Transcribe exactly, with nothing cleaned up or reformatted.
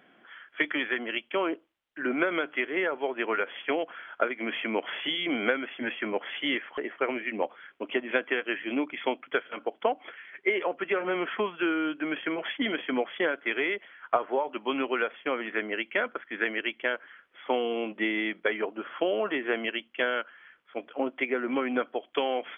fait que les Américains ont le même intérêt à avoir des relations avec M. Morsi, même si M. Morsi est frère, est frère musulman. Donc il y a des intérêts régionaux qui sont tout à fait importants. Et on peut dire la même chose de, de M. Morsi. M. Morsi a intérêt à avoir de bonnes relations avec les Américains, parce que les Américains sont des bailleurs de fonds, les Américains sont, ont également une importance